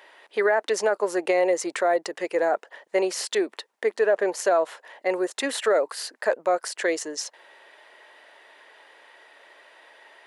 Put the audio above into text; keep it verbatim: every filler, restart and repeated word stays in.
He rapped his knuckles again as he tried to pick it up. Then he stooped, picked it up himself, and with two strokes cut Buck's traces.